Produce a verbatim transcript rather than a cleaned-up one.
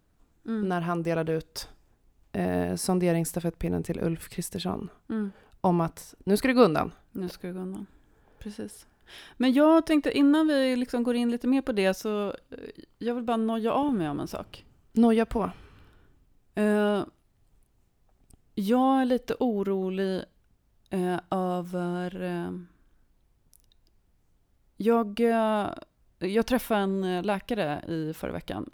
Mm. När han delade ut eh, sonderingsstafettpinnen till Ulf Kristersson. Mm. Om att nu ska det gå undan. Nu ska det gå undan. Precis. Men jag tänkte innan vi liksom går in lite mer på det så jag vill bara noja av mig om en sak. Noja på. Uh, jag är lite orolig uh, över... Uh, jag, uh, jag träffade en läkare i förra veckan